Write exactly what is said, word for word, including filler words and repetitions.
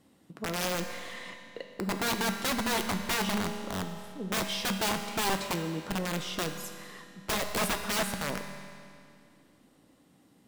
Brian, we, we give the a vision of what should be adhered to, and we put a lot of shoulds, but is it possible?